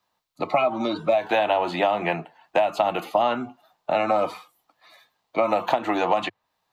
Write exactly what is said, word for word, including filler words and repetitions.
The problem is back then I was young and that sounded fun. I don't know if going to a country with a bunch of